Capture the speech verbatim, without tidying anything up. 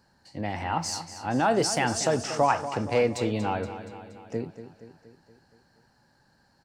in our house. I know this sounds so trite compared to, you know, the,